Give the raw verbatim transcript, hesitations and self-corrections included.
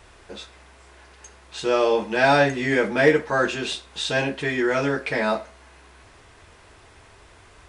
So now you have made a purchase, sent it to your other account.